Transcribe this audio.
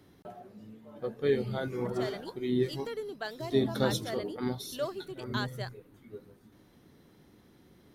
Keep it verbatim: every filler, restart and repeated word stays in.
Papa Yohani wari ukuriyeho Fidel Castro amasikane